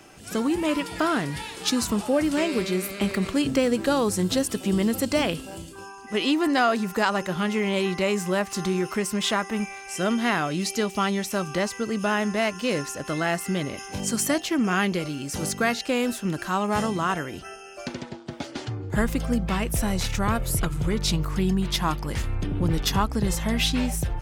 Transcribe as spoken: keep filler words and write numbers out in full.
So we made it fun. Choose from forty languages and complete daily goals in just a few minutes a day. But even though you've got like one hundred eighty days left to do your Christmas shopping, somehow you still find yourself desperately buying bad gifts at the last minute. So set your mind at ease with scratch games from the Colorado Lottery. Perfectly bite-sized drops of rich and creamy chocolate. When the chocolate is Hershey's,